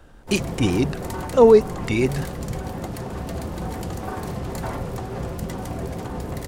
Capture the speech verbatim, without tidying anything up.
It did. Oh, it did.